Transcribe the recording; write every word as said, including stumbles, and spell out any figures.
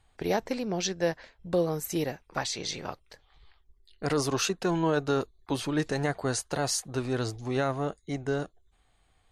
приятели може да балансира вашия живот? Разрушително е да позволите някоя страст да ви раздвоява и да